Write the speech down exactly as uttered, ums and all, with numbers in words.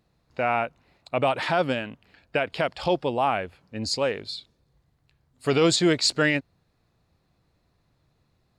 that about heaven that kept hope alive in slaves. For those who experienced